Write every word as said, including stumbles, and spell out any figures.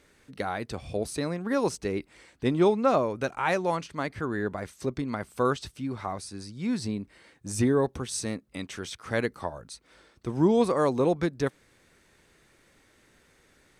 Guide to wholesaling real estate, then you'll know that I launched my career by flipping my first few houses using zero percent interest credit cards. The rules are a little bit different.